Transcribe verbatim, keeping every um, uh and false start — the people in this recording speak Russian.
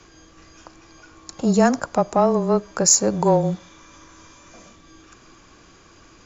янг попал в кс гоу